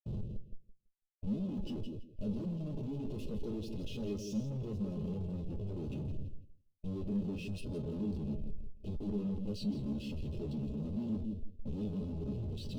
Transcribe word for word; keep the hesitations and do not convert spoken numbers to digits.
Мультики огромными дверями которые встречая самые разнообразные технологии. И это большинство болезней, которые в последующих исследованиях ревновали возрасте.